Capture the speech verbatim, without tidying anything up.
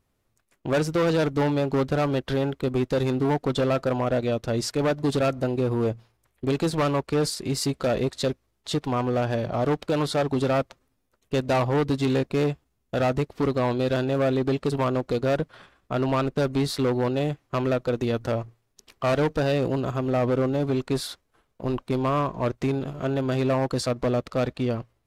वर्ष दो हज़ार दो में गोधरा में ट्रेन के भीतर हिंदुओं को जलाकर मारा गया था। इसके बाद गुजरात दंगे हुए। बिल्किस बानो केस इसी का एक चर्चित मामला है। आरोप के अनुसार गुजरात के दाहोद जिले के राधिकपुर गांव में रहने वाली बिल्किस बानो के घर अनुमानतः बीस लोगों ने हमला कर दिया था। आरोप है उन हमलावरों ने बिल्किस, उनकी मां और तीन अन्य महिलाओं के साथ बलात्कार किया।